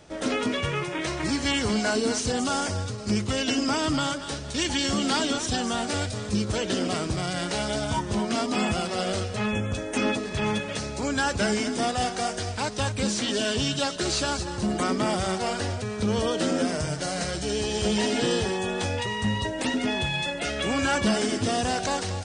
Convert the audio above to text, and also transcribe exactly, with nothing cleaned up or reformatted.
Hivi unayosema ni kweli mama, hivi unayosema ni kweli mama, mama. Unadai talaka hata kesi haijakwisha mama, unadai talaka